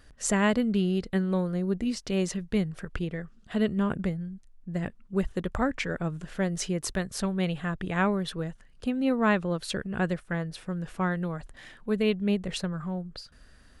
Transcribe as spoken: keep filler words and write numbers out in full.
Sad indeed and lonely would these days have been for Peter, had it not been that with the departure of the friends he had spent so many happy hours with, came the arrival of certain other friends from the far north, where they had made their summer homes.